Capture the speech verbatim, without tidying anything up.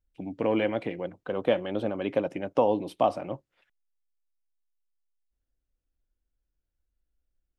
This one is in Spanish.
un problema que, bueno, creo que al menos en América Latina a todos nos pasa, ¿no?